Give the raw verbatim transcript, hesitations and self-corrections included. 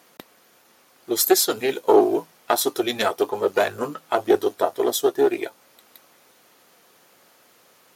Lo stesso Neil Howe ha sottolineato come Bannon abbia adottato la sua teoria.